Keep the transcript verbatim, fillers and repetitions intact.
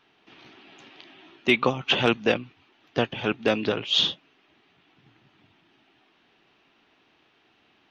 The gods help them that help themselves.